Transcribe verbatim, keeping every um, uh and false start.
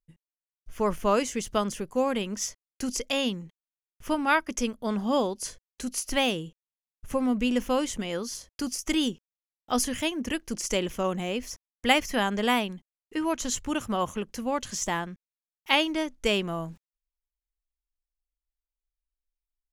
Voor voice response recordings, toets één. Voor marketing on hold, toets twee. Voor mobiele voicemails, toets drie. Als u geen druktoetstelefoon heeft, blijft u aan de lijn. U wordt zo spoedig mogelijk te woord gestaan. Einde demo.